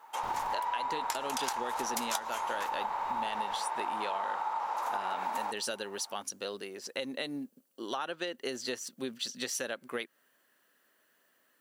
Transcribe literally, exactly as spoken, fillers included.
I don't, I don't just work as an E R doctor, I, I manage the E R, um, and there's other responsibilities. And, and a lot of it is just, we've just, just set up great